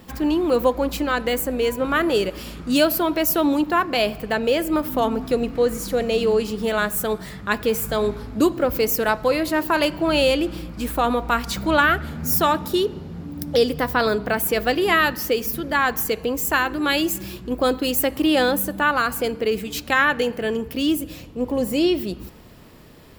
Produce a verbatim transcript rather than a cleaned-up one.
nenhum, eu vou continuar dessa mesma maneira. E eu sou uma pessoa muito aberta, da mesma forma que eu me posicionei hoje em relação à questão do professor apoio, eu já falei com ele de forma particular, só que ele está falando para ser avaliado, ser estudado, ser pensado, mas enquanto isso a criança está lá sendo prejudicada, entrando em crise, inclusive...